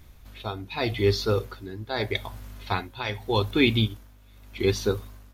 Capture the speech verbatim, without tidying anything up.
反派角色可能代表反派或对立角色。